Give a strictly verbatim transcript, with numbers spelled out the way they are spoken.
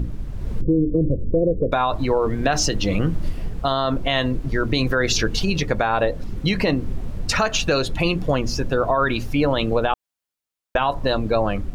being empathetic about your messaging, um, and you're being very strategic about it, you can touch those pain points that they're already feeling without, without them going,